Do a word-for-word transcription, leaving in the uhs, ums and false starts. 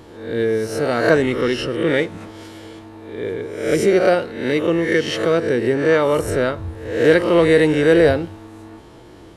e, zera akademikorik sortu nahi. E, baizik eta nahiko nuke pixka bat jendea ohartzea dialektologiaren gibelean